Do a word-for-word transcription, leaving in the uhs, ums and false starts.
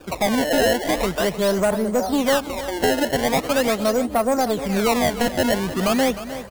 El precio del barril de crudo debe perdebajo de los noventa dólares y millones de pesos en Ultimamex.